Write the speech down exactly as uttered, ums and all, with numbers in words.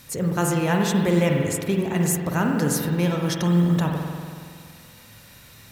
im brasilianischen Belém ist wegen eines Brandes für mehrere Stunden unterbrochen.